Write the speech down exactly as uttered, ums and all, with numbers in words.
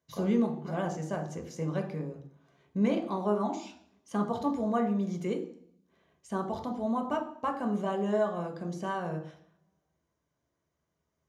Absolument, Ouais. voilà, c'est ça. C'est c'est vrai que mais en revanche, c'est important pour moi l'humilité. C'est important pour moi, pas pas comme valeur, heu, comme ça, heu